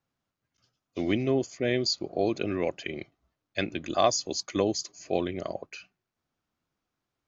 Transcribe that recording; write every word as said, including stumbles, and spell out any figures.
The window frames were old and rotting, and the glass was close to falling out.